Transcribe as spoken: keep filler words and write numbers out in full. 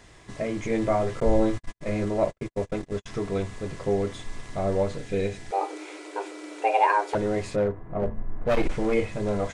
Adrian by The Calling. Um, a lot of people think we're struggling with the chords. I was at first, but I've figured it out anyway, so I'll play it for you and then I'll